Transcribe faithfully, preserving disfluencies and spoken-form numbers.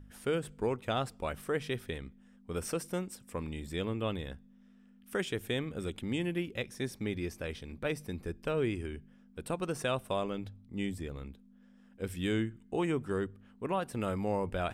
First broadcast by Fresh F M, with assistance from New Zealand On Air. Fresh F M is a community access media station based in Te Tauihu, the top of the South Island, New Zealand. If you or your group would like to know more about